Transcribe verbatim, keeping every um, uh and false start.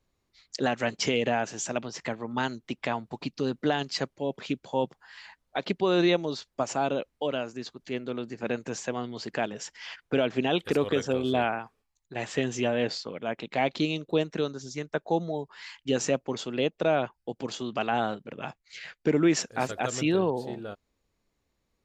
las rancheras, está la música romántica, un poquito de plancha, pop, hip hop. Aquí podríamos pasar horas discutiendo los diferentes temas musicales, pero al final Es creo que esa es correcto, sí. la, la esencia de esto, ¿verdad? Que cada quien encuentre donde se sienta cómodo, ya sea por su letra o por sus baladas, ¿verdad? Pero Luis, ha, ha Exactamente, sí, sido, la,